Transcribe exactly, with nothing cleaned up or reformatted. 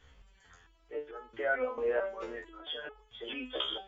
de plantear la unidad de nacional socialista